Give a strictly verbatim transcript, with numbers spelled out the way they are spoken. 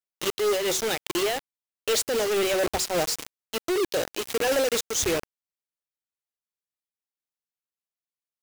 y tú eres una cría, esto no debería haber pasado así. Y punto, y final de la discusión.